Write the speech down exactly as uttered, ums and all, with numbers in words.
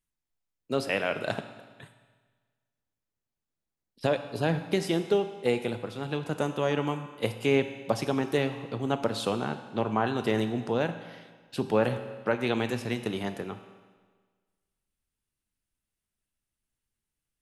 No sé, la verdad. ¿Sabe- ¿Sabes qué siento eh, que a las personas les gusta tanto Iron Man? Es que básicamente es es una persona normal, no tiene ningún poder. Su poder es prácticamente ser inteligente, ¿no?